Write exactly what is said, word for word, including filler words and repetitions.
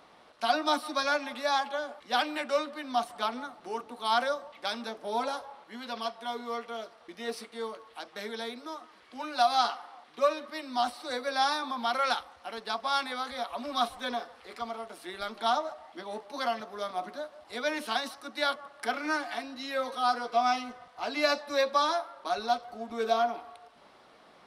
තල්මස්සු බලන්න ගියාට යන්නේ ඩොල්ෆින් මස් ගන්න බෝට්ටුකාරයෝ ගංජ පෝලා විවිධ මත්ද්‍රව්‍ය වලට විදේශිකයෝ අත්බැහි වෙලා ඉන්නවා. උන් ලවා ඩොල්ෆින් මස්සු ඒ වෙලාවෙම මරලා අර ජපානයේ වගේ අමු මස් දෙන එකම රට ශ්‍රී ලංකාව මේක ඔප්පු කරන්න පුළුවන් අපිට. එවැනි සංස්කෘතියක් කරන එන් ජී ඕ කාර්යෝ තමයි අලියත්තු එපා බල්ලත් කූඩුවේ දානවා.